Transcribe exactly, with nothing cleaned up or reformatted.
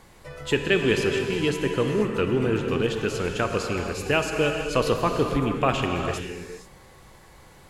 Ce trebuie să știi este că multă lume își dorește să înceapă să investească sau să facă primii pași în investiții.